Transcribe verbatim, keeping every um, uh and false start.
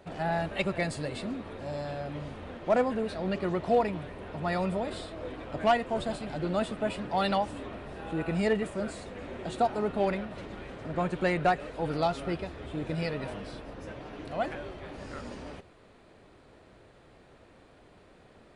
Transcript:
and echo cancellation. Um, what I will do is I will make a recording of my own voice, apply the processing, I do noise suppression on and off, so you can hear the difference. I stop the recording, I'm going to play it back over the loudspeaker, so you can hear the difference. Alright?